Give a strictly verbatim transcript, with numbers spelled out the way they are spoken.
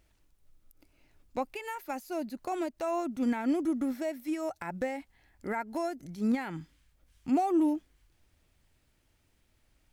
Burkina Faso dukɔmetɔwo ɖuna nuɖuɖu veviwo abe rago ɖi nyam, mɔlu.